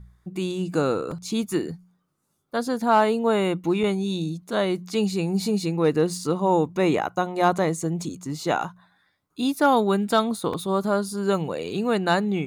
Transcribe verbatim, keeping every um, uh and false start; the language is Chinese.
第一个妻子，但是他因为不愿意在进行性行为的时候被亚当压在身体之下，依照文章所说，他是认为因为男女